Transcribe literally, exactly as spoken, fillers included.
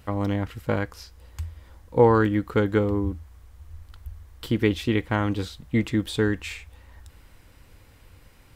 all in After Effects. Or you could go keep H D dot com, just YouTube search